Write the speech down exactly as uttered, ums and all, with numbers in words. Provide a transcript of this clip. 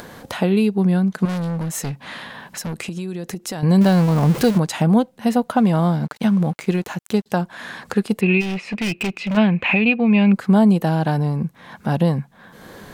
달리 보면 그만인 것을. 그래서 귀 기울여 듣지 않는다는 건 언뜻 뭐 잘못 해석하면 그냥 뭐 귀를 닫겠다 그렇게 들릴 수도 있겠지만 달리 보면 그만이다라는 말은